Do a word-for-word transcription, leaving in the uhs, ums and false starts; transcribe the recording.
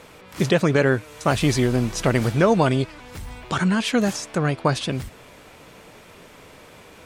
is definitely better slash easier than starting with no money, but I'm not sure that's the right question.